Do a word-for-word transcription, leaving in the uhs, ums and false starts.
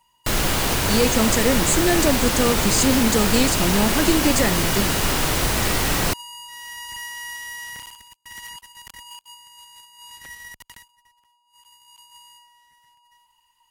이에 경찰은 수년 전부터 부씨 흔적이 전혀 확인되지 않는 등